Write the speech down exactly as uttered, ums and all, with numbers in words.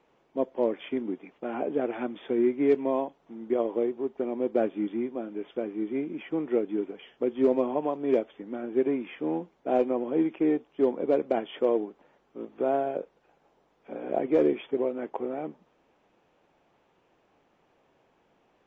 ما پارچین بودیم و در همسایگی ما یه آقایی بود به نام وزیری، مهندس وزیری، ایشون رادیو داشت و جمعه ها ما میرفتیم منزل ایشون، برنامه هایی که جمعه برای بچه ها بود و اگر اشتباه نکنم